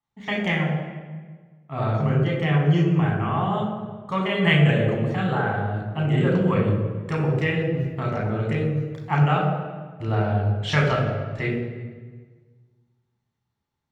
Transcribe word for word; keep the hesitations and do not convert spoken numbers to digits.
Khá cao, ờ, không phải đánh giá cao nhưng mà nó có cái nan đề cũng khá là anh nghĩ là thú vị trong một cái, ờ, tạm gọi là cái anh đó là Sheldon thì